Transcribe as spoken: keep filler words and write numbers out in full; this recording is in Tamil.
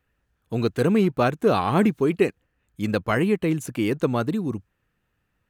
உங்க திறமையை பார்த்து ஆடிப் போயிட்டேன்! இந்த பழைய டைல்ஸுக்கு ஏத்த மாதிரி ஒரு